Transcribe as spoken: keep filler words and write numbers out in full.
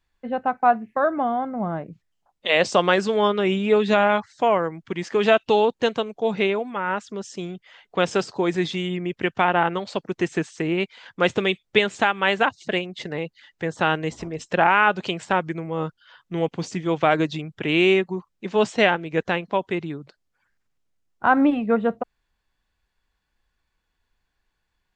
Você já tá quase formando, ai. É, só mais um ano aí eu já formo. Por isso que eu já tô tentando correr o máximo, assim, com essas coisas de me preparar não só para o T C C, mas também pensar mais à frente, né? Pensar nesse mestrado, quem sabe numa, numa possível vaga de emprego. E você, amiga, tá em qual período? Amiga, eu já tô